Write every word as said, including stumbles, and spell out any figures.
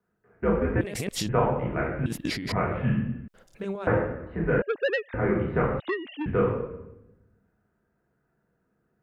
表示这些指导你来自区块系。另外，现在还有一项是的。